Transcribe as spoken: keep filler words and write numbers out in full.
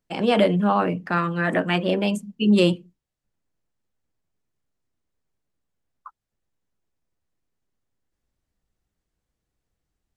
Cảm gia đình thôi. Còn à, đợt này thì em đang xem phim gì?